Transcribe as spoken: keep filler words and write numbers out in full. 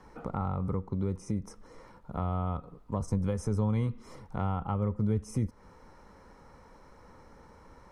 a v roku dvetisíc a vlastne dve sezóny a, a v roku dvetisíc